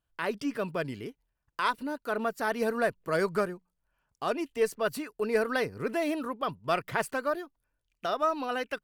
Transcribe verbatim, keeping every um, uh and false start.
IT कम्पनीले आफ्ना कर्मचारीहरूलाई प्रयोग गऱ्यो अनि त्यसपछि उनीहरूलाई हृदयहीन रूपमा बर्खास्त गऱ्यो तब मलाई त